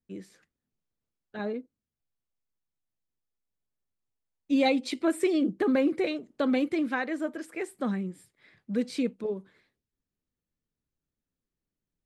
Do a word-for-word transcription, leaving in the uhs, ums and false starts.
Isso. Aí, e aí, tipo assim, também tem, também tem várias outras questões. Do tipo,